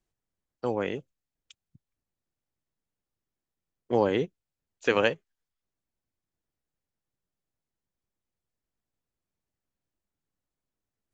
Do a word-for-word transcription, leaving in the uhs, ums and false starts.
Oui, oui, c'est vrai.